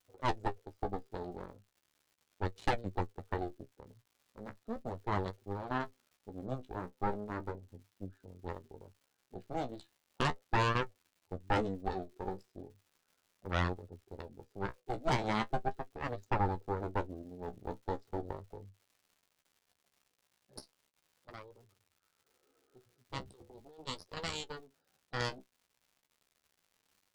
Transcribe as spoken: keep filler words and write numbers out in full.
kezdette szöveteivel, hogy segítette felépíteni. Ennek tudni kellett volna, hogy nincs olyan formában, hogy jusson Gergóra. És mégis hagyták, hogy belívja őt a rosszul a válogatott keretbe. Szóval egy ilyen játékos, akkor nem is szabadott volna bevívni, vagy percformáton. Aláírom. Mindjárt aláírom.